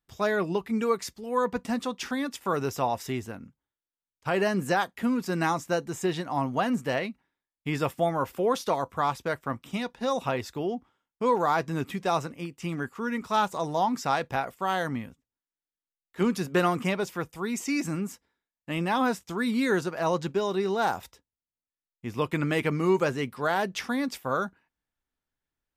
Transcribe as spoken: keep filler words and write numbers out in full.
player looking to explore a potential transfer this offseason. Tight end Zach Kuntz announced that decision on Wednesday. He's a former four-star prospect from Camp Hill High School who arrived in the two thousand eighteen recruiting class alongside Pat Freiermuth. Kuntz has been on campus for three seasons, and he now has three years of eligibility left. He's looking to make a move as a grad transfer